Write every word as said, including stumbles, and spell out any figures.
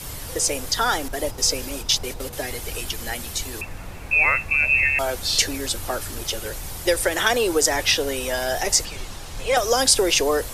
the same time, but at the same age. They both died at the age of ninety-two. Uh, two years apart from each other. Their friend Hani was actually uh, executed. You know, long story short,